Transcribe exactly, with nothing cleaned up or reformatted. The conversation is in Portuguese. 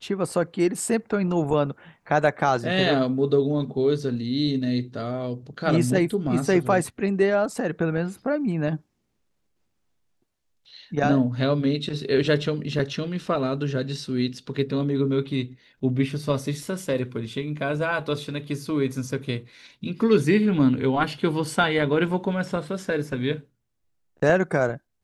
competitiva, só que eles sempre estão inovando cada caso, entendeu? É, muda alguma coisa ali, né, e tal. Pô, cara, E Isso aí, muito isso massa, aí velho. faz prender a série, pelo menos pra mim, né? E a, Não, realmente, eu já tinha, já tinham me falado já de Suits, porque tem um amigo meu que o bicho só assiste essa série, pô. Ele chega em casa, ah, tô assistindo aqui Suits, não sei o quê. Inclusive, mano, eu acho que eu vou sair agora e vou começar a sua série, sabia? sério, cara?